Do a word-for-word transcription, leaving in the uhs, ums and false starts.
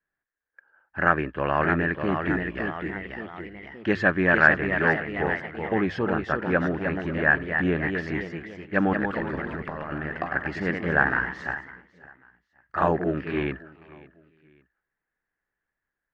Ravintola oli melkein tyhjä. Kesävieraiden joukko oli sodan takia muutenkin jäänyt pieneksi ja monet olivat palanneet arkiseen elämäänsä. Kaupunkiin